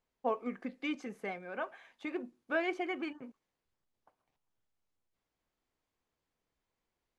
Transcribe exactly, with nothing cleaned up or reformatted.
Kor- ürküttüğü için sevmiyorum. Çünkü böyle şeyler benim